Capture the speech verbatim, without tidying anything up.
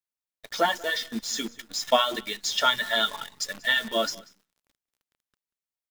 A class action suit was filed against China Airlines and Airbus